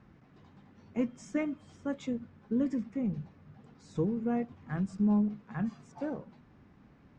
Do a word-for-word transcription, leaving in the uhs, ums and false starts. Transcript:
It seemed such a little thing, so red and small and still.